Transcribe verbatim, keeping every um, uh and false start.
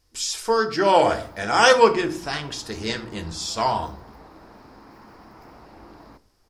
for joy, and I will give thanks to him in song.